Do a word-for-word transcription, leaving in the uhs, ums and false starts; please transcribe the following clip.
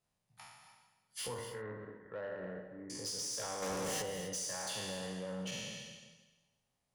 For her writer, youth is a sour, thin, saturnine young.